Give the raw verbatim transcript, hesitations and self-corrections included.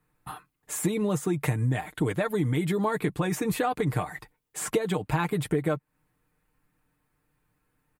Seamlessly connect with every major marketplace and shopping cart. Schedule package pickup.